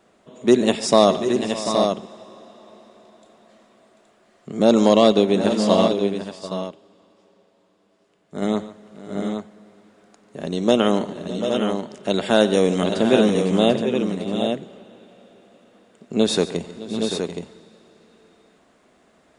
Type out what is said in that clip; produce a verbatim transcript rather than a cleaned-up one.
بالإحصار. بالإحصار ما المراد بالإحصار؟ بالإحصار آه. آه. يعني منع يعني منع الحاجة والمعتبر من إكمال من إكمال نسكه نسكه